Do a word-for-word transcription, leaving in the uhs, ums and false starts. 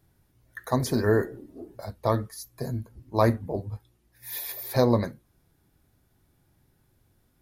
Consider a tungsten light bulb filament.